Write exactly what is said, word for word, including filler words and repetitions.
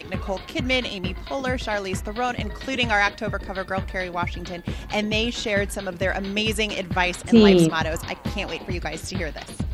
Nicole Kidman, Amy Poehler, Charlize Theron, including our October cover girl, Kerry Washington, and they shared some of their amazing advice and Team. life's mottos. I can't wait for you guys to hear this.